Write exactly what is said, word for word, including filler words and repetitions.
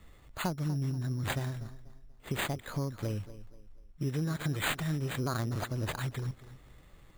Pardon me, mademoiselle, she said coldly. You do not understand these lines as well as I do.